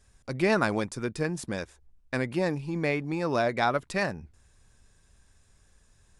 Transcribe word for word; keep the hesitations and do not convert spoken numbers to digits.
Again I went to the tinsmith, and again he made me a leg out of tin.